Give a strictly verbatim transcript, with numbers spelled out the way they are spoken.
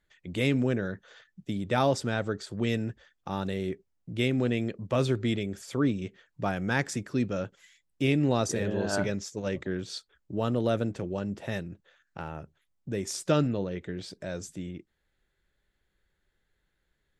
game winner. The Dallas Mavericks win on a game-winning, buzzer-beating three by Maxi Kleber in Los yeah. Angeles against the Lakers, one eleven to one ten. Uh, they stun the Lakers as the